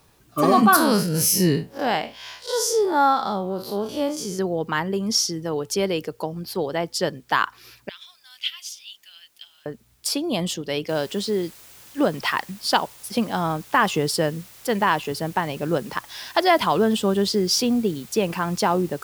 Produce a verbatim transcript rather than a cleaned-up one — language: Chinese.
这么棒，嗯、是，对，就是呢，呃，我昨天其实我蛮临时的，我接了一个工作，我在政大，然后呢，它是一个呃青年署的一个就是论坛，少呃大学生政大的学生办了一个论坛，他就在讨论说，就是心理健康教育的